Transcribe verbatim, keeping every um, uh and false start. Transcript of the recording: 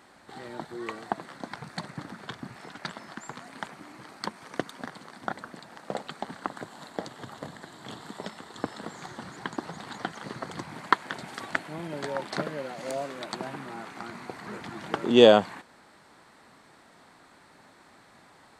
Ayan po yun. Yeah.